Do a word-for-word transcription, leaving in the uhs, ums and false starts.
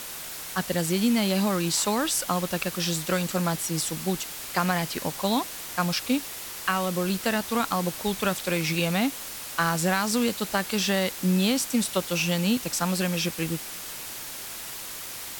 A teraz jediné jeho resource, alebo tak akože zdroj informácií sú buď kamaráti okolo, kamošky, alebo literatúra, alebo kultúra, v ktorej žijeme. A zrazu je to také, že nie je s tým stotožnený, tak samozrejme, že prídu